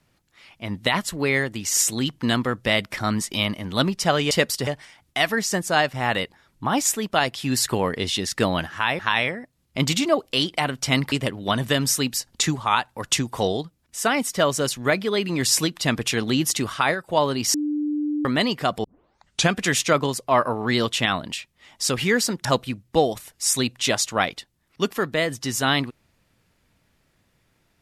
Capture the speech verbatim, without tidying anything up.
And that's where the Sleep Number bed comes in. And let me tell you tips to ever since I've had it, my sleep I Q score is just going higher, higher. And did you know eight out of ten that one of them sleeps too hot or too cold? Science tells us regulating your sleep temperature leads to higher quality sleep. For many couples, temperature struggles are a real challenge. So here's some to help you both sleep just right. Look for beds designed with